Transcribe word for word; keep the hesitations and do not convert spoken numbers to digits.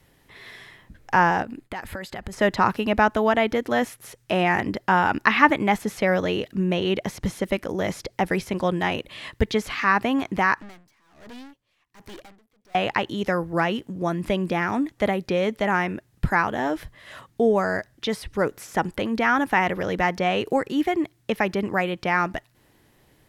um, that first episode talking about the What I Did lists. And um, I haven't necessarily made a specific list every single night, but just having that mentality at the end of the day, I either write one thing down that I did that I'm proud of, or just wrote something down if I had a really bad day, or even if I didn't write it down, but